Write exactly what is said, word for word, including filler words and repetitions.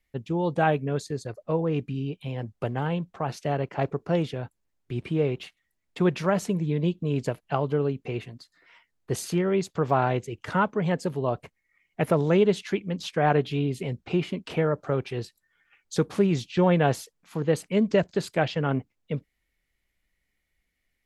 the dual diagnosis of O A B and benign prostatic hyperplasia, B P H, to addressing the unique needs of elderly patients. The series provides a comprehensive look at the latest treatment strategies and patient care approaches. So please join us for this in-depth discussion on